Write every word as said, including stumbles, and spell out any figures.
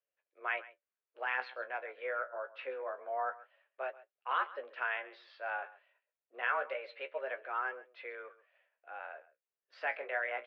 might last for another year or two or more. But oftentimes, uh, nowadays, people that have gone to uh, secondary